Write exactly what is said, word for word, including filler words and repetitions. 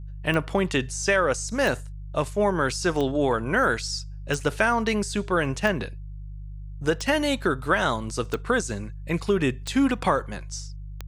and appointed Sarah Smith, a former Civil War nurse, as the founding superintendent. The ten-acre grounds of the prison included two departments: